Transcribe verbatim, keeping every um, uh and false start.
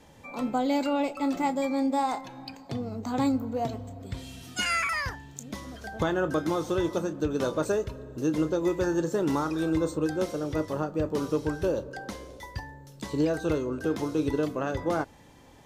ᱵᱟᱞᱮ ᱨᱚᱲᱮᱫ ᱠᱟᱱ ᱠᱷᱟᱡ ᱫᱚ ᱢᱮᱱᱫᱟ ᱫᱷᱟᱲᱟᱧ ᱜᱩᱵᱮᱨ फाइनल बदमाश सूरज उका से दड़ गया उका से नते कोई पे जैसे मार लिए निदा सूरज दो तले उनका पढ़ा पिया उल्टो पुल्टे चिड़िया सूरज उल्टो पुल्टे गिदरा पढ़ा को